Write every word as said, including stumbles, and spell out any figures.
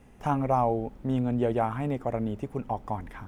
ทางเรามีเงินเยียวยาให้ในกรณีที่คุณออกก่อนค่ะ